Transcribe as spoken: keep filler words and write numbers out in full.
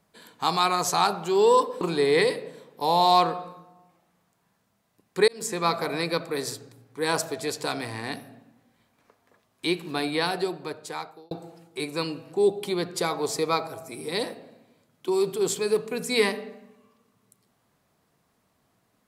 हमारा साथ जो ले और प्रेम सेवा करने का प्रयास प्रचेष्टा में है। एक मैया जो बच्चा को एकदम कोख की बच्चा को सेवा करती है तो, तो उसमें तो प्रीति है।